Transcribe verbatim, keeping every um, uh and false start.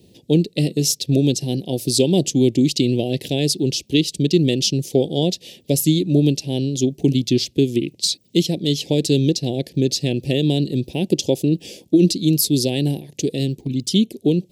Und er ist momentan auf Sommertour durch den Wahlkreis und spricht mit den Menschen vor Ort, was sie momentan so politisch bewegt. Ich habe mich heute Mittag mit Herrn Pellmann im Park getroffen und ihn zu seiner aktuellen Politik und